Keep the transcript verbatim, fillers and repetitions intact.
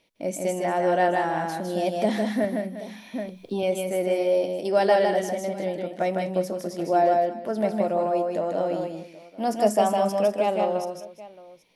este, adorar a su nieta. Y este, de, igual la relación entre mi papá y mi esposo, pues igual, pues mejoró y todo. Y nos casamos, creo que a los